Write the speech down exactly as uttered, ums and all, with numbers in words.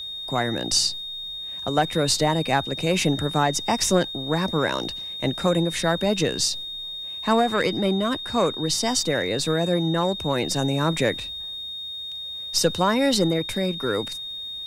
requirements. Electrostatic application provides excellent wraparound and coating of sharp edges. However, it may not coat recessed areas or other null points on the object. Suppliers and their trade group